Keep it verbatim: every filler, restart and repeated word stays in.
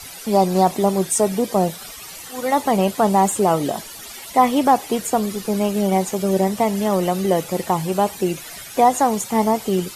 यांनी आपलं मुत्सद्दीपण पूर्णपणे पणास लावलं. काही बाबतीत समजुतीने घेण्याचं धोरण त्यांनी अवलंबलं तर काही बाबतीत त्या संस्थानातील